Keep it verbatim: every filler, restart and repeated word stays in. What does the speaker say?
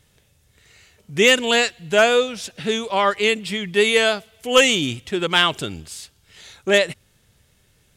Then let those who are in Judea flee to the mountains. Let